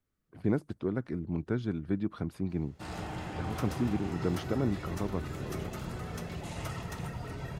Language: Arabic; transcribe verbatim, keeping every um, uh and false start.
في ناس بتقول لك المونتاج الفيديو ب خمسين جنيه. ده هو خمسين جنيه ده مش تمن الكهرباء.